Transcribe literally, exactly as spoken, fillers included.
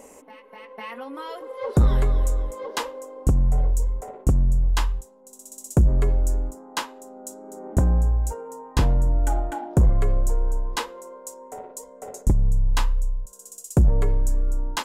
Battle mode.